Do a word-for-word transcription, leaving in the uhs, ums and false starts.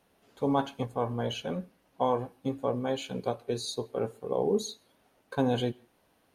Too much information, or information that is superfluous, can reduce